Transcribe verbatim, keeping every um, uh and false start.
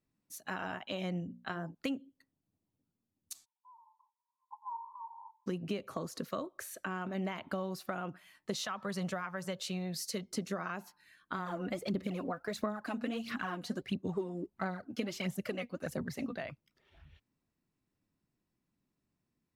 uh, and uh, think get close to folks. Um, and that goes from the shoppers and drivers that choose to to drive um, as independent workers for our company um, to the people who are get a chance to connect with us every single day.